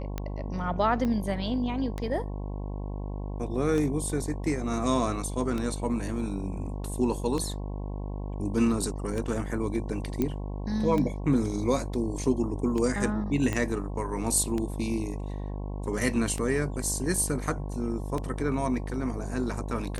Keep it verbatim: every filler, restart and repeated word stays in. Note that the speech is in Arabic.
مع بعض من زمان يعني وكده؟ والله بص يا ستي، انا اه انا اصحابي، انا ليا اصحاب من ايام الطفوله خالص، وبيننا ذكريات وايام حلوه جدا كتير. طبعا امم. بحكم الوقت وشغل كل واحد، اه. في اللي هاجر بره مصر وفي فبعدنا شويه، بس لسه لحد فتره كده نقعد نتكلم على الاقل، حتى لو نتكلم